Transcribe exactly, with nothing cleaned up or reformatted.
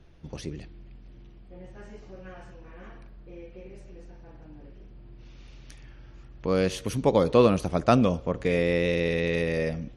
Imposible. En estas seis jornadas sin ganar, ¿qué crees que le está faltando al equipo? Pues, pues un poco de todo nos está faltando, porque